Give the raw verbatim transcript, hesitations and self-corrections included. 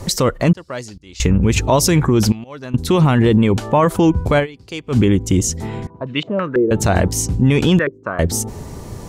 Store Enterprise Edition, which also includes more than two hundred new powerful query capabilities, additional data types, new index types,